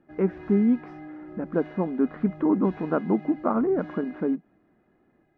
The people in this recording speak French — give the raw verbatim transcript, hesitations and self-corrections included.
F T X, la plateforme de crypto dont on a beaucoup parlé après une faillite